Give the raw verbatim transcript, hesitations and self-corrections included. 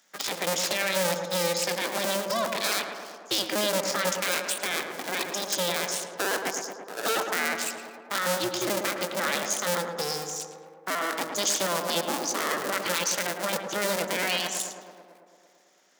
keep engineering with you so that when you look at the agreement contracts that, that D T S offers, um, you can recognize some of these uh, additional labels. Uh, when I sort of went through the various